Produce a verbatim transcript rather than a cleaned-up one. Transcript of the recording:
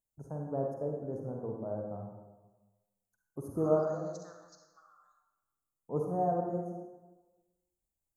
Defence batch का ही placement हो पाया था। उसके बाद उसमें एवरेज